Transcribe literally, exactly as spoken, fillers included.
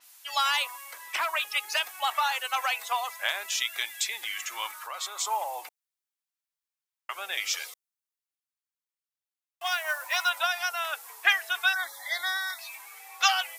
life, courage exemplified in a racehorse. And she continues to impress us all. Determination. Fire in the Diana. Here's the finish. It is the